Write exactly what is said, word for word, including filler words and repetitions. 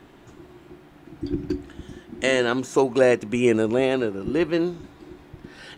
And I'm so glad to be in the land of the living.